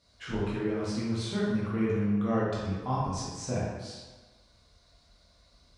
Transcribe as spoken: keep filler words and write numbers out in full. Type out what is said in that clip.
Sexual curiosity was certainly greater in regard to the opposite sex.